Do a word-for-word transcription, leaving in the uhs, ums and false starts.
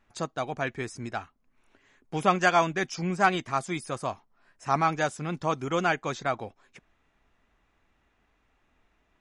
마쳤다고 발표했습니다. 부상자 가운데 중상이 다수 있어서 사망자 수는 더 늘어날 것이라고